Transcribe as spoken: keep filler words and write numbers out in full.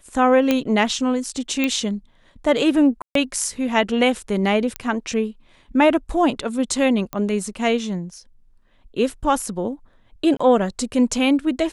thoroughly national institution that even Greeks who had left their native country made a point of returning on these occasions, if possible, in order to contend with their